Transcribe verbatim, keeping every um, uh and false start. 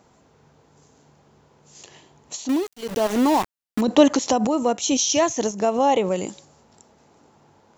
В смысле давно? Мы только с тобой вообще щас разговаривали.